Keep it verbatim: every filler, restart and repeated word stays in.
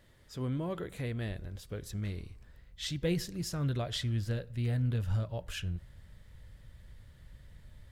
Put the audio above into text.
So when Margaret came in and spoke to me, she basically sounded like she was at the end of her option.